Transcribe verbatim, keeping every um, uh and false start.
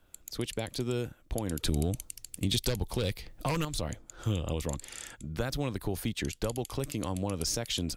switch back to the pointer tool. You just double click. Oh no, I'm sorry. I was wrong. That's one of the cool features. Double clicking on one of the sections